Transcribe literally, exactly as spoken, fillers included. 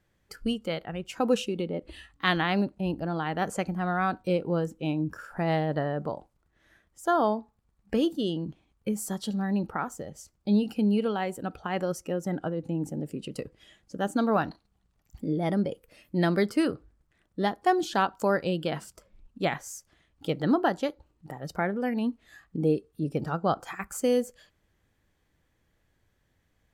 tweaked it and I troubleshooted it. And I ain't gonna lie, that second time around, it was incredible. So baking is such a learning process, and you can utilize and apply those skills in other things in the future too. So that's number one. Let them bake. Number two, let them shop for a gift. Yes, give them a budget. That is part of learning. They, you can talk about taxes.